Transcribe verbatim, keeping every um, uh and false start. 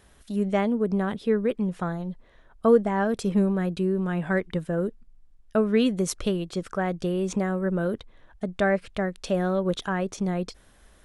You then would not here written find, O thou to whom I do my heart devote. O read this page of glad days now remote, a dark, dark tale which I tonight